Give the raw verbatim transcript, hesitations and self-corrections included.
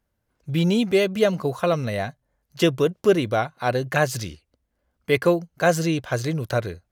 बिनि बे ब्यामखौ खालामनाया जोबोद बोरैबा आरो गाज्रि। बेखौ गाज्रि-फाज्रि नुथारो।